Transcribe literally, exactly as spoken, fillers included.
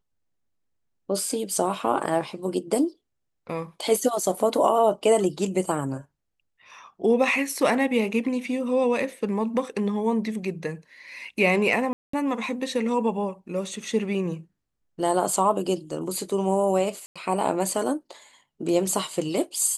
بصي بصراحة أنا بحبه جدا. اه. تحسي وصفاته اه كده للجيل بتاعنا. وبحسه انا بيعجبني فيه وهو واقف في المطبخ ان هو نضيف جدا. يعني انا مثلا ما بحبش اللي هو باباه اللي هو الشيف شربيني. لا لا، صعب جدا. بصي طول ما هو واقف في الحلقة مثلا بيمسح في اللبس،